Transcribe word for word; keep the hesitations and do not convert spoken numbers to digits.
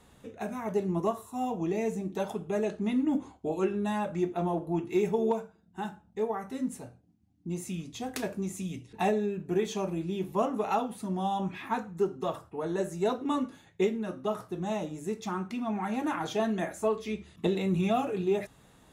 يبقى بعد المضخة ولازم تاخد بالك منه، وقلنا بيبقى موجود ايه هو؟ ها اوعى تنسى، نسيت شكلك نسيت، البريشر ريليف فالف او صمام حد الضغط، والذي يضمن ان الضغط ما يزيدش عن قيمة معينة عشان ما يحصلش الانهيار اللي يحصل